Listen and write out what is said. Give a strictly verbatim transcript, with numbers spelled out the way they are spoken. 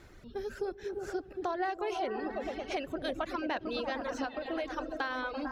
คือคือตอนแรกก็เห็นเห็นคนอื่นเขาทำแบบนี้กันนะคะก็เลยทำตาม